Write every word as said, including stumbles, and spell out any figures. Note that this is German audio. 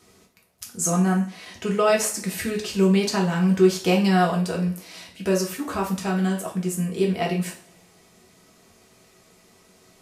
sondern du läufst gefühlt kilometerlang durch Gänge und ähm, wie bei so Flughafenterminals auch mit diesen ebenerdigen